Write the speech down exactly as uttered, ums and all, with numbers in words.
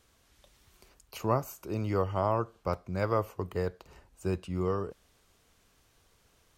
Trust in your heart, but never forget that you're